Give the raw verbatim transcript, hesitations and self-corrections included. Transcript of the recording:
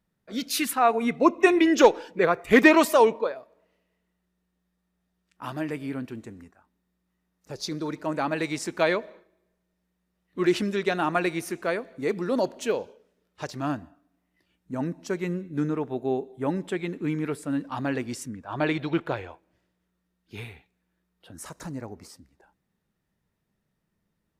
이 치사하고 이 못된 민족 내가 대대로 싸울 거야. 아말렉이 이런 존재입니다. 자, 지금도 우리 가운데 아말렉이 있을까요? 우리 힘들게 하는 아말렉이 있을까요? 예, 물론 없죠. 하지만 영적인 눈으로 보고 영적인 의미로서는 아말렉이 있습니다. 아말렉이 누굴까요? 예, 전 사탄이라고 믿습니다.